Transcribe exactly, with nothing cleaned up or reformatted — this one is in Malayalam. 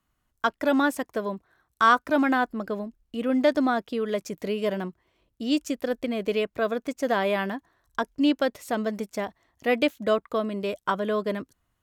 അക്രമാസക്തവും ആക്രമണാത്മകവും ഇരുണ്ടതുമാക്കിയുള്ള ചിത്രീകരണം ഈ ചിത്രത്തിനെതിരെ പ്രവർത്തിച്ചതായാണ് അഗ്നീപഥ് സംബന്ധിച്ച റെഡിഫ് ഡോട്ട് കോമിന്റെ അവലോകനം